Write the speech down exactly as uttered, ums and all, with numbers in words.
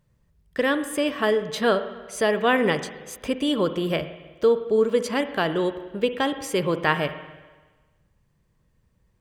क्रम से हल् झ सर्वर्णझ स्थिति होती है तो पूर्वझर का लोप विकल्प से होता है।